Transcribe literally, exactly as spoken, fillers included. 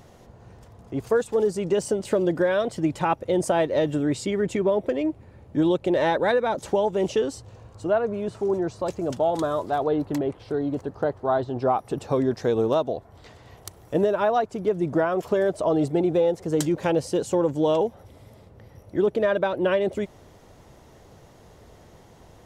The first one is the distance from the ground to the top inside edge of the receiver tube opening. You're looking at right about twelve inches. So that'll be useful when you're selecting a ball mount. That way you can make sure you get the correct rise and drop to tow your trailer level. And then I like to give the ground clearance on these minivans because they do kind of sit sort of low. You're looking at about nine and three